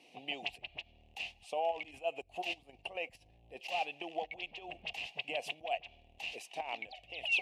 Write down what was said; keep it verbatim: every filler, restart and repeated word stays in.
music. So all these other crews and cliques that try to do what we do, guess what? It's time to pinch.